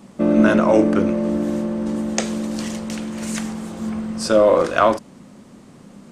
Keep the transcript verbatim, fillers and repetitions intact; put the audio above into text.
and then open. So I'll